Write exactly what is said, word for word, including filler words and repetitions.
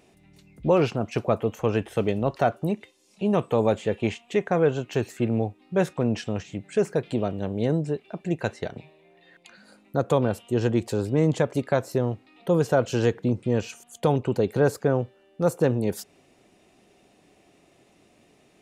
Możesz na przykład otworzyć sobie notatnik i notować jakieś ciekawe rzeczy z filmu bez konieczności przeskakiwania między aplikacjami. Natomiast jeżeli chcesz zmienić aplikację, to wystarczy, że klikniesz w tą tutaj kreskę, następnie w